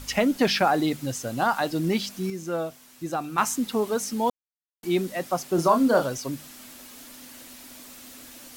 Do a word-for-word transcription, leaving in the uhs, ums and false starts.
authentische Erlebnisse, ne? Also nicht diese, dieser Massentourismus, eben etwas Besonderes. Und